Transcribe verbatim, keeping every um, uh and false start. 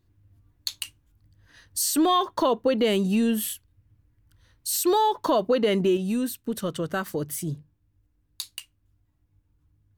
Small cup wey dem use small cup wey dem dey use put hot water for tea.